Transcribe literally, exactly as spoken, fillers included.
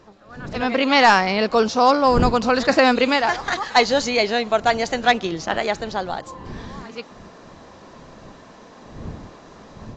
Estem en primera, eh? El consol o no consol és que estem en primera. Això sí, això és important, ja estem tranquils, ara ja estem salvats.